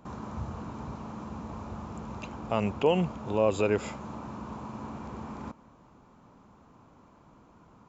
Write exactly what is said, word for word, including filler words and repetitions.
антон лазарев